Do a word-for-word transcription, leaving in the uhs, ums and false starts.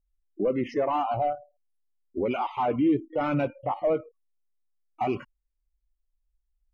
وبشرائها، والأحاديث كانت تحث